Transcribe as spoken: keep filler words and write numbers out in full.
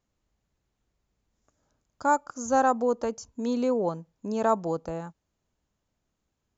как заработать миллион не работая